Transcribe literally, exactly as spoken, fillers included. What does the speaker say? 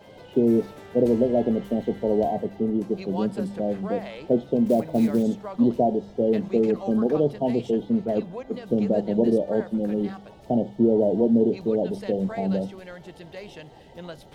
curious what it would look like in the transfer portal, what opportunities this would bring himself. But Coach Tim Beck comes in, you decide to stay and stay with him. What were those conversations like with Tim Beck, and what did it ultimately kind of feel like? What made it feel like to stay in Conway?